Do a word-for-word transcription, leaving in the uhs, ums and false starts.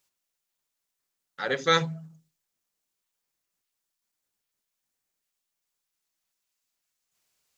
عارفها؟